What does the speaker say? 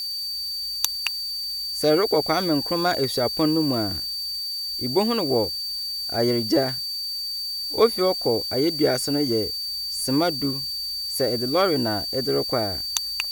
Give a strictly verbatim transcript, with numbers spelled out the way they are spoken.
Sɛ rekɔ Kwame Nkrumah esuapon no mu a, ibohu no wɔ Ayeragya. Ofi ɔkɔ Ayeduase no yɛ Semadu. Sɛ ɛde lɔre na ɛde rekɔ a,